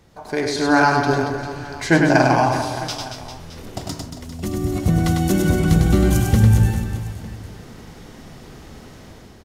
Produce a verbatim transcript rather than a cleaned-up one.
Face around to trim that off.